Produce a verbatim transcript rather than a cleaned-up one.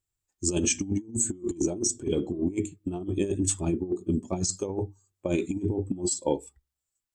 Sein Studium für Gesangspädagogik nahm er in Freiburg im Breisgau bei Ingeborg Most auf.